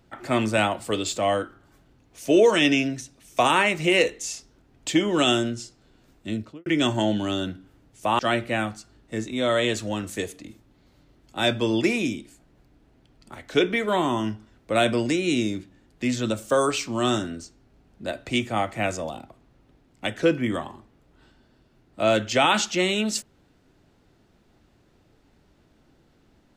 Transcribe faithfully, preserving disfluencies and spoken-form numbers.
comes out for the start. Four innings, five hits, two runs, including a home run, five strikeouts. His E R A is one fifty. I believe, I could be wrong, but I believe these are the first runs that Peacock has allowed. I could be wrong. Uh, Josh James,